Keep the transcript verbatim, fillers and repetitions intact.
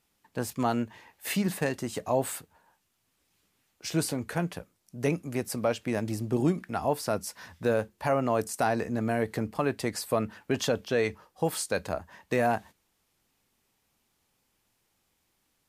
dass man vielfältig aufschlüsseln könnte. Denken wir zum Beispiel an diesen berühmten Aufsatz The Paranoid Style in American Politics von Richard J. Hofstadter, der